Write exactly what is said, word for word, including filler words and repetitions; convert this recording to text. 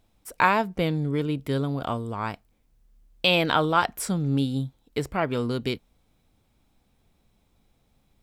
I've been really dealing with a lot, and a lot to me is probably a little bit